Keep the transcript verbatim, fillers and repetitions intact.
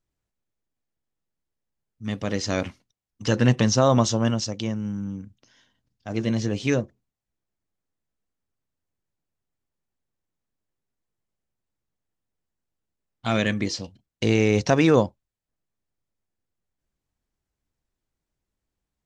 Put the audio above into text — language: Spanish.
Me parece, a ver. ¿Ya tenés pensado más o menos a quién, a qué tenés elegido? A ver, empiezo. Eh, ¿está vivo?